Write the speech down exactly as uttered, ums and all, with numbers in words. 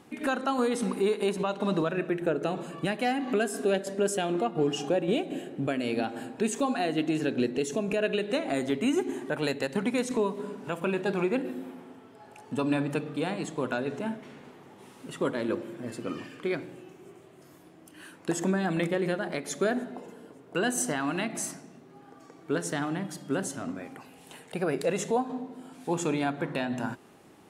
Repeat करता हूँ इस इस बात को मैं दोबारा रिपीट करता हूँ। यहाँ क्या है प्लस, तो एक्स प्लस सेवन का होल स्क्वायर ये बनेगा। तो इसको हम एज इट इज रख लेते हैं, इसको हम क्या रख लेते हैं, एज इट इज रख लेते हैं। तो ठीक है, इसको रफ कर लेते हैं थोड़ी देर। जो हमने अभी तक किया है इसको हटा देते हैं, इसको हटा लो, ऐसे कर लो, ठीक है। तो इसको मैं हमने क्या लिखा था, x square plus seven x plus seven x plus seven by two, ठीक है भाई। और इसको ओ सॉरी यहाँ पे टेन था,